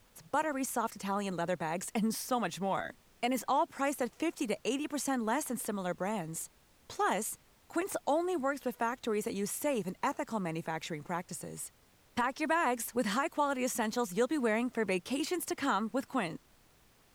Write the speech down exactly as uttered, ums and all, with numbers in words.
buttery soft Italian leather bags, and so much more. And is all priced at fifty to eighty percent less than similar brands. Plus, Quince only works with factories that use safe and ethical manufacturing practices. Pack your bags with high-quality essentials you'll be wearing for vacations to come with Quince.